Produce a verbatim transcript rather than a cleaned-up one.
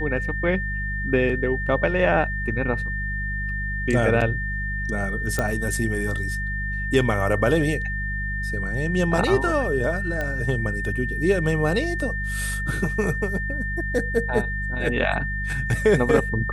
Una se fue de, de buscar pelea, tienes razón. Claro, Literal. claro, esa vaina sí me dio risa. Y el man ahora vale bien. Se man es mi Ah, bueno. hermanito, ya, la, mi hermanito Chucha. Diga, mi hermanito. Ah, ah, ya. No, pero fue un